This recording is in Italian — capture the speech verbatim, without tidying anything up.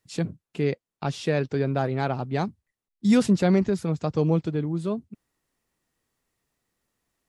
che ha scelto di andare in Arabia. Io sinceramente sono stato molto deluso.